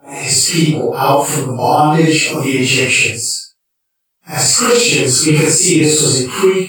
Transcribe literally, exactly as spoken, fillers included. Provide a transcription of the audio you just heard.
his people out from the bondage of the Egyptians. As Christians, we can see this was a pre